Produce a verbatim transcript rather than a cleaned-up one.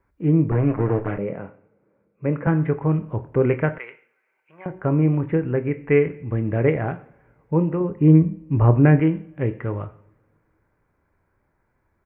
ᱤᱧ ᱵᱟᱹᱧ ᱜᱚᱲᱚ ᱫᱟᱲᱮᱭᱟᱜᱼᱟ, ᱢᱮᱱᱠᱷᱟᱱ ᱡᱚᱠᱷᱚᱱ ᱚᱠᱛᱚ ᱞᱮᱠᱟᱛᱮ ᱤᱧᱟᱹᱜ ᱠᱟᱹᱢᱤ ᱢᱩᱪᱟᱹᱫ ᱞᱟᱹᱜᱤᱫ ᱛᱮ ᱵᱟᱹᱧ ᱫᱟᱲᱮᱭᱟᱜᱼᱟ, ᱩᱱᱫᱚ ᱤᱧ ᱵᱷᱟᱵᱽᱱᱟ ᱜᱤᱧ ᱟᱹᱭᱠᱟᱹᱣᱟ।